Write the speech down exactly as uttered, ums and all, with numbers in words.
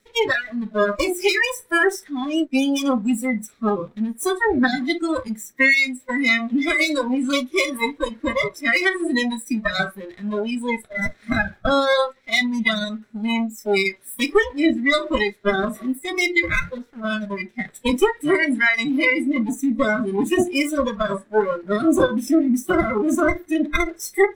that in the book is Harry's first time being in a wizard's home, and it's such a magical experience for him. And Harry and the Weasley kids, they play Quidditch. Harry has his Nimbus two thousand, and the Weasleys are kind of old, hand-me-down, clean sweeps. They couldn't use real Quidditch balls, instead they threw apples from out of their catch. They took turns riding Harry's Nimbus two thousand, which is easily the best board. Ron's old shooting star was often outstripped